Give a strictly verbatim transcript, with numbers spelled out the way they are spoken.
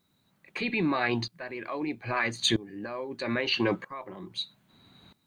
Keep in mind that it only applies to low-dimensional problems.